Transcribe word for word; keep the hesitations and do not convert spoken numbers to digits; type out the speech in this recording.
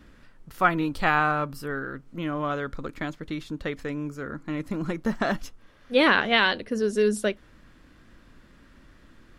finding cabs or, you know, other public transportation type things or anything like that. Yeah, yeah, because it was, it was like